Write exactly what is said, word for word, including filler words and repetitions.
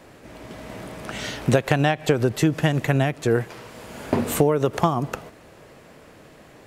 the connector, the two-pin connector for the pump.